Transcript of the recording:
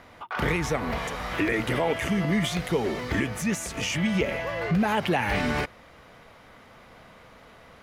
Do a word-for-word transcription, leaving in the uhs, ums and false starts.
présente les Grands Crus musicaux le dix juillet. Madland.